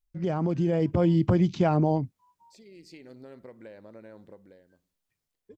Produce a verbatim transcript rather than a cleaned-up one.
Abbiamo, direi, poi, poi richiamo. Sì, sì, non, non è un problema, non è un problema.